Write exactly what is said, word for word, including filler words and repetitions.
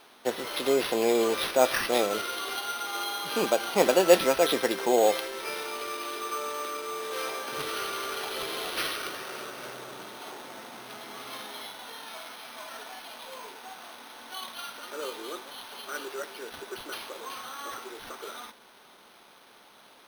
to do some new stuff soon. Hmm, but yeah, but that, that's actually pretty cool. Hello everyone, I'm the director of Super Smash Bros.